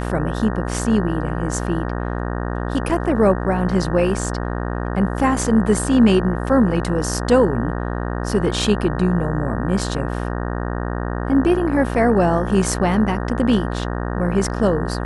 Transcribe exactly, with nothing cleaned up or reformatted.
from a heap of seaweed at his feet. He cut the rope round his waist and fastened the sea maiden firmly to a stone so that she could do no more mischief. And bidding her farewell, he swam back to the beach, where his clothes